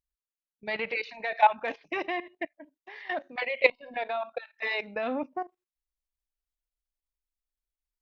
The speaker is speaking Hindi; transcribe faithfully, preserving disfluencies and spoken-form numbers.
मेडिटेशन का काम करते हैं। मेडिटेशन का काम करते हैं एकदम।